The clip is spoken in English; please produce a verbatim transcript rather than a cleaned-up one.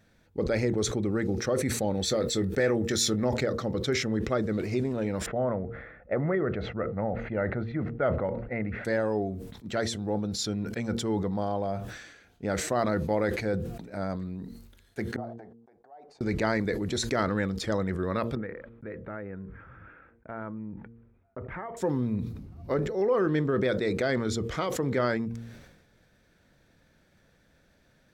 what they had was called the Regal Trophy Final. So it's a battle, just a knockout competition. We played them at Headingley in a final, and we were just written off, you know, because they've got Andy Farrell, Jason Robinson, Inga Tuagamala, you know, Frano Bodica, um, the, the, the greats of the game that were just going around and telling everyone up in that, that day. And um, apart from, all I remember about that game is apart from going...